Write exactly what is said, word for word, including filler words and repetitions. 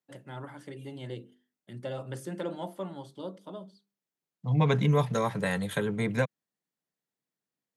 احنا هنروح اخر الدنيا ليه؟ انت لو بس انت لو موفر مواصلات خلاص. هما بادئين واحدة واحدة يعني، خلي بيبدأوا